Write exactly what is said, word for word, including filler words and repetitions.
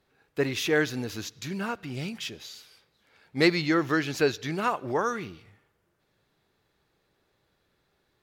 that he shares in this is, do not be anxious. Maybe your version says, do not worry.